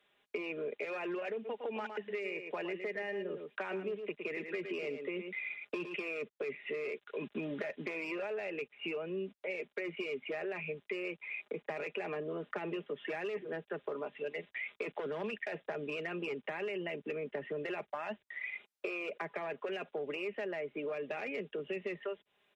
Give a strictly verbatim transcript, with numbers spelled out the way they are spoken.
eh, evaluar un poco más de cuáles eran los cambios que quiere el presidente y que pues eh, debido a la elección eh, presidencial la gente está reclamando unos cambios sociales, unas transformaciones económicas, también ambientales, la implementación de la paz, eh, acabar con la pobreza, la desigualdad, y entonces esos